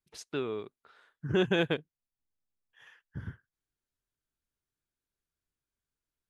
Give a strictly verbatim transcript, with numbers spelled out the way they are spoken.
Restu.